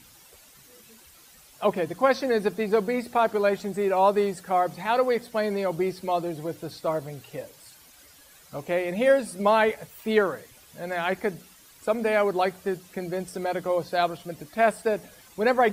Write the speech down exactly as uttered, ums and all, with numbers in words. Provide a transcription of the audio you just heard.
Okay, the question is, if these obese populations eat all these carbs, how do we explain the obese mothers with the starving kids? Okay, and here's my theory. And I could, someday I would like to convince the medical establishment to test it. Whenever I